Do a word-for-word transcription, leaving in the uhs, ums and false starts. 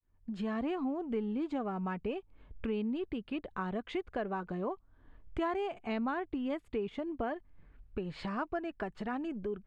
જ્યારે હું દિલ્હી જવા માટે ટ્રેનની ટિકિટ આરક્ષિત કરવા ગયો ત્યારે M R T S station પર પેશાબ અને કચરાની દુર્ગંધ